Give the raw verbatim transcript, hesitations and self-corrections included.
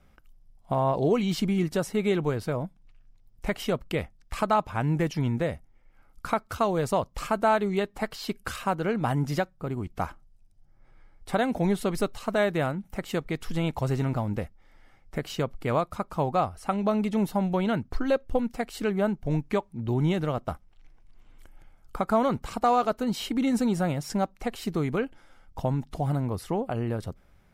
어, 오월 이십이일자 세계일보에서요. 택시업계 타다 반대 중인데 카카오에서 타다류의 택시 카드를 만지작거리고 있다. 차량 공유 서비스 타다에 대한 택시업계 투쟁이 거세지는 가운데 택시업계와 카카오가 상반기 중 선보이는 플랫폼 택시를 위한 본격 논의에 들어갔다. 카카오는 타다와 같은 십일 인승 이상의 승합 택시 도입을 검토하는 것으로 알려졌다.